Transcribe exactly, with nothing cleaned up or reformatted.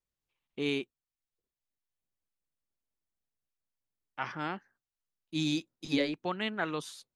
Eh, ajá. Y, y ahí ponen a los,